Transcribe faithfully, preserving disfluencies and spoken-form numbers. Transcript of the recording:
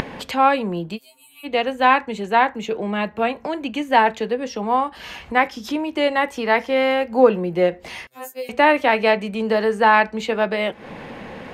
تایمی دیدی داره زرد میشه زرد میشه اومد پایین، اون دیگه زرد شده به شما نه کیکی میده نه تیرک گل میده. پس بهتره که اگر دیدین داره زرد میشه و به